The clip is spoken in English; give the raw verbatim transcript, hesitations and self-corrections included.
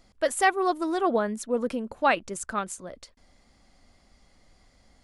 but several of the little ones were looking quite disconsolate.